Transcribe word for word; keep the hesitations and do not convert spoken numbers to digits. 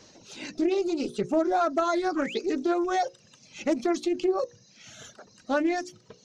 Presidente, for a biography in the web, intersecute on it.